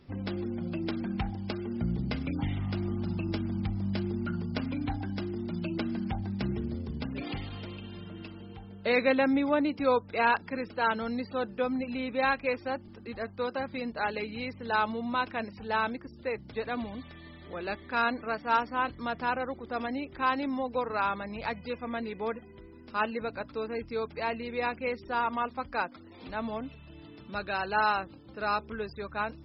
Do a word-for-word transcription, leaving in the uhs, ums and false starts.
Eega lammiiwwan Itiyoophiyaa kiristaanonni soddomni Liibiyaa keessatti hidhattoota fiinxaaleeyyii Islaamummaa kan Islaamic State jedhamuun walakkaan rasaasaan mataarra rukutamanii kaan immoo gorra'amanii ajjeefamanii booda haalli baqattoota Itiyoophiyaa Liibiyaa keessaa maal fakkaata? Namoonni magaalaa Tiraapulis yookaan